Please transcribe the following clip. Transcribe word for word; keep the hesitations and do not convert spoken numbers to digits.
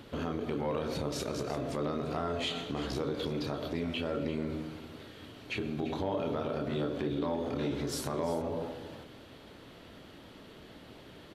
هم عبارت هست از اولا اشک محضرتون تقدیم کردیم که بکاء بر ابی عبدالله علیه السلام